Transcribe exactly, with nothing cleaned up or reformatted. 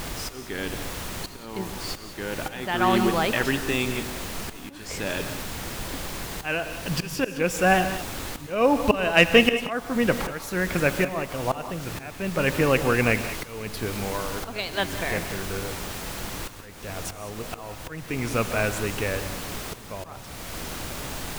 So good. So, is, so good. I is that agree all you with like? everything that you just said. I don't, just to just that, no, but I think it's hard for me to parse through it because I feel like a lot of things have happened, but I feel like we're going to go into it more. Okay, that's fair. After the breakdown, so I'll, I'll bring things up as they get involved.